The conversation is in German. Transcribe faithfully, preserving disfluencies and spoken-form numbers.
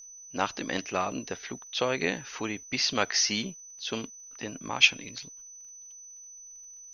Nach dem Entladen der Flugzeuge fuhr die Bismarck Sea zu den Marshallinseln.